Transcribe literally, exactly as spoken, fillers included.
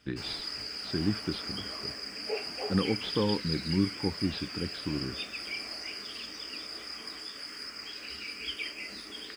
Wees, sy liefdesgedigte, in 'n opstal met Moer Koffie se trekstoelroos.